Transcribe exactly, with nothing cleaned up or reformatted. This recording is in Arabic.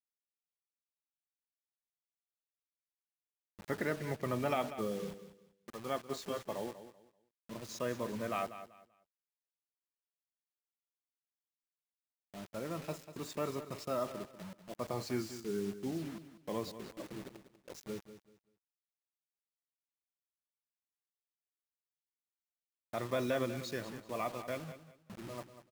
فاكر يا ابني ما كنا بنلعب كنا بنلعب بص بقى فرعون، نروح السايبر ونلعب. يعني تقريبا حاسس كروس فاير ذات نفسها قفلت، فتحوا سيز اتنين خلاص قفلت الأصلية. عارف بقى اللعبة اللي نفسي هموت والعبها فعلا؟ دي اللي انا